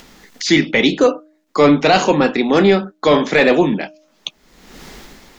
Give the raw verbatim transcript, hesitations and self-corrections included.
Chilperico contrajo matrimonio con Fredegunda.